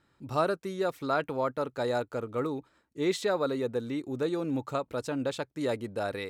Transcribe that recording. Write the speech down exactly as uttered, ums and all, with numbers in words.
ಭಾರತೀಯ flat water ಕಯಾಕರ್ ಗಳು Asia ವಲಯದಲ್ಲಿ ಉದಯೋನ್ಮುಖ ಪ್ರಚಂಡ ಶಕ್ತಿಯಾಗಿದ್ದಾರೆ.